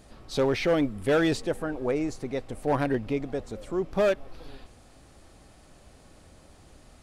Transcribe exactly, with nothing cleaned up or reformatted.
So we're showing various different ways to get to four hundred gigabits of throughput.